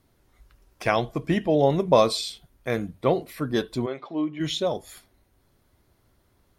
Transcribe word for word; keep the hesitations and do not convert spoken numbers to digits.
Count the people on the bus and don't forget to include yourself.